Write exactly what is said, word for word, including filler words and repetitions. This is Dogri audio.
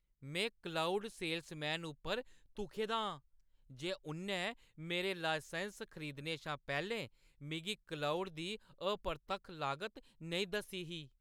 में क्लाउड सेल्समैन उप्पर धुखे दा आं जे उ'न्नै मेरे लाइसैंस खरीदने शा पैह्‌लें मिगी क्लाउड दी अपरतक्ख लागत नेईं दस्सी ही।